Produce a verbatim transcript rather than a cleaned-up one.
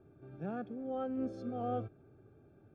that one small